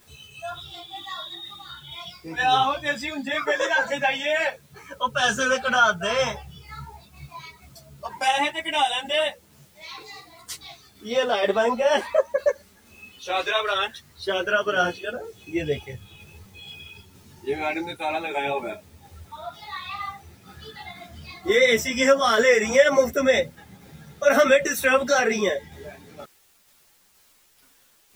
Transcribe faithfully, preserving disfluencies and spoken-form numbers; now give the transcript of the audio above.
ਆਹੋ ਦੇਸੀ ਹੁੰਜੇ ਪਹਿਲੇ ਰੱਖ ਕੇ ਜਾਈਏ ਉਹ ਪੈਸੇ ਤੇ ਕਢਾ ਦੇ ਉਹ ਪੈਸੇ ਤੇ ਕਢਾ ਲੈਂਦੇ ये लाइट बैंक है शादरा ब्रांच शादरा ब्रांच का ना ये देखे ये गाड़ी में ताला लगाया हुआ है ये एसी की हवा ले रही है मुफ्त में और हमें डिस्टर्ब कर रही हैं।